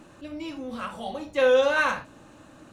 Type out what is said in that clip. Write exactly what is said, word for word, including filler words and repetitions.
แล้วนี่กูหาของไม่เจอ